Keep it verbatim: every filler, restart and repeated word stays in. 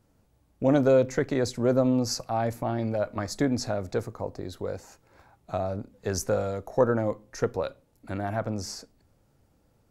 One of the trickiest rhythms I find that my students have difficulties with uh, is the quarter note triplet, and that happens